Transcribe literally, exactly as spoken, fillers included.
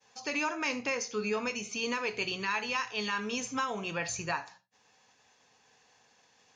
Posteriormente estudió medicina veterinaria en la misma universidad.